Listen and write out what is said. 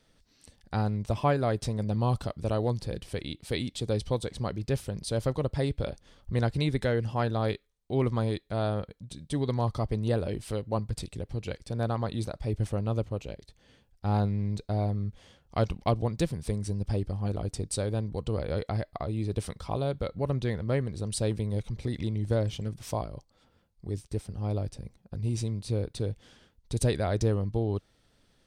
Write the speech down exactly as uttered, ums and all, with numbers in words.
And the highlighting and the markup that I wanted for e- for each of those projects might be different. So if I've got a paper, I mean, I can either go and highlight all of my, uh, do all the markup in yellow for one particular project, and then I might use that paper for another project. And um, I'd I'd want different things in the paper highlighted. So then what do I, I, I use a different colour. But what I'm doing at the moment is I'm saving a completely new version of the file with different highlighting. And he seemed to, to, to take that idea on board.